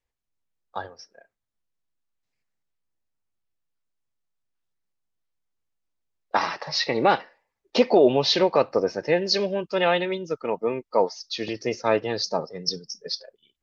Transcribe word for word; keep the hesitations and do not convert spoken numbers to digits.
ありますね。ああ、確かに、まあ、結構面白かったですね。展示も本当にアイヌ民族の文化を忠実に再現した展示物でしたり。